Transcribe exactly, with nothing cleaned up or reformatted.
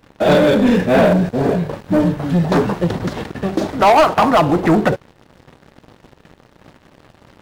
Đó là tấm lòng của chủ tịch.